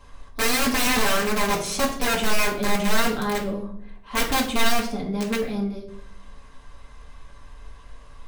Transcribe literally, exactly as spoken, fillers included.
All day long they would sip their jam and dream idle, happy dreams that never ended.